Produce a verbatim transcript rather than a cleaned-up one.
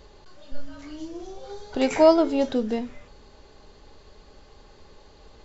приколы в ютубе